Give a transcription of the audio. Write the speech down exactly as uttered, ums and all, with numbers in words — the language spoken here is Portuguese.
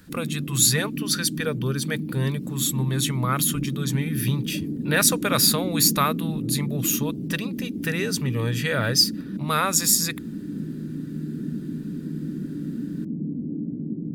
de duzentos respiradores mecânicos no mês de março de dois mil e vinte. Nessa operação, o Estado desembolsou trinta e três milhões de reais, mas esses equipamentos